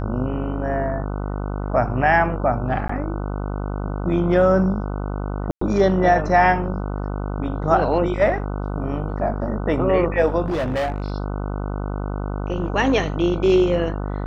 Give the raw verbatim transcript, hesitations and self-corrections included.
Quảng Nam, Quảng Ngãi, Quy Nhơn, Phú Yên, Nha Trang, Bình Thuận đi hết. Ừ, các cái tỉnh đấy đều có biển đẹp. Kinh quá nhờ, đi đi